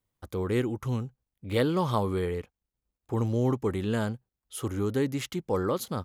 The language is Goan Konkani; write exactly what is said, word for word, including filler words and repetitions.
फांतोडेर उठून गेल्लों हांव वेळेर, पूण मोड पडिल्ल्यान सुर्योदय दिश्टी पडलोच ना.